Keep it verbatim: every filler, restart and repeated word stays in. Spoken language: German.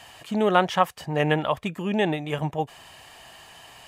Kinolandschaft nennen auch die Grünen in ihrem Programm.